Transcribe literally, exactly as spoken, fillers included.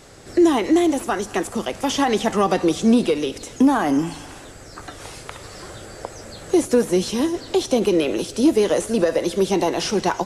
Nein, nein, das war nicht ganz korrekt. Wahrscheinlich hat Robert mich nie geliebt. Nein. Bist du sicher? Ich denke nämlich, dir wäre es lieber, wenn ich mich an deiner Schulter